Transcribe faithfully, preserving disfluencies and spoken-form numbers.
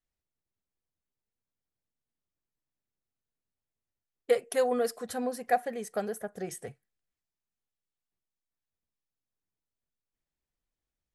Que, que uno escucha música feliz cuando está triste.